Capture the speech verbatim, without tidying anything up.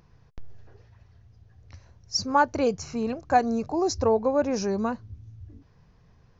смотреть фильм каникулы строгого режима